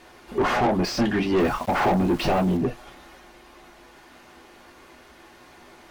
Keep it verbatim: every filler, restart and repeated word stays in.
aux formes singulières en forme de pyramide.